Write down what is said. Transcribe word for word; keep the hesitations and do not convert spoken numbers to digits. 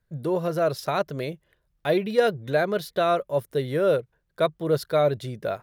दो हजार सात में idea glamour star of the year का पुरस्कार जीता।